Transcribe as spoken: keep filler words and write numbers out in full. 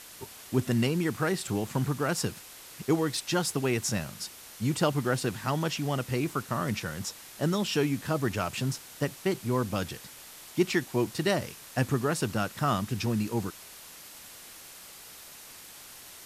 with the Name Your Price tool from Progressive. It works just the way it sounds. You tell Progressive how much you want to pay for car insurance, and they'll show you coverage options that fit your budget. Get your quote today at progressive dot com to join the over